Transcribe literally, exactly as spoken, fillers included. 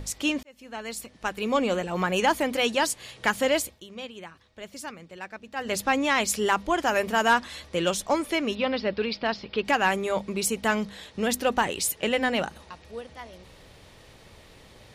quince ciudades patrimonio de la humanidad, entre ellas Cáceres y Mérida. Precisamente la capital de España es la puerta de entrada de los once millones de turistas que cada año visitan nuestro país. Elena Nevado. A puerta de